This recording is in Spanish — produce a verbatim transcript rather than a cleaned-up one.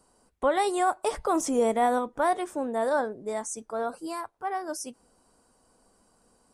Por ello es considerado padre fundador de la psicología para los psicólogos.